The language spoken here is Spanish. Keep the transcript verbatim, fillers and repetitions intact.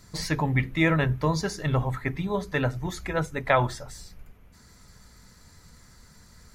se convirtieron entonces en los objetivos de las búsquedas de causas.